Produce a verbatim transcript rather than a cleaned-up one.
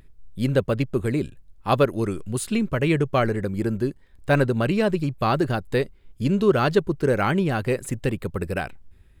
இந்த பதிப்புகளில், அவர் ஒரு முஸ்லீம் படையெடுப்பாளரிடம் இருந்து தனது மரியாதையைப் பாதுகாத்த இந்து ராஜபுத்திர ராணியாக சித்தரிக்கப்படுகிறார்.